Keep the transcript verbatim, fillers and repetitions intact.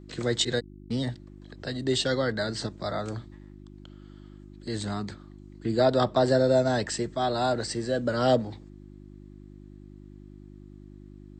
que vai tirar de linha. Tá de deixar guardado essa parada. Pesado. Obrigado, rapaziada da Nike. Sem palavras, vocês é brabo.